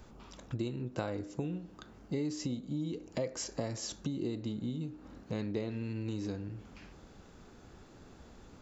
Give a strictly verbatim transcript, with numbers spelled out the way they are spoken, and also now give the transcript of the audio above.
Din Tai Fung, A C E X S P A D E and Denizen.